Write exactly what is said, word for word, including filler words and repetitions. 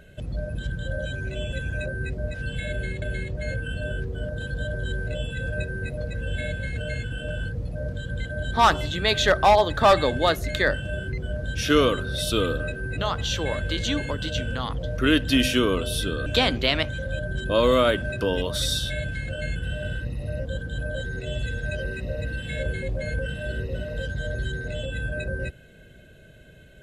Hans, did you make sure all the cargo was secure? Sure, sir. Not sure. Did you or did you not? Pretty sure, sir. Again, damn it. Alright, boss.